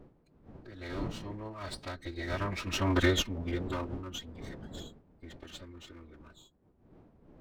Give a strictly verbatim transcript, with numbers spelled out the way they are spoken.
Peleó solo hasta que llegaron sus hombres, muriendo algunos indígenas, dispersándose los demás.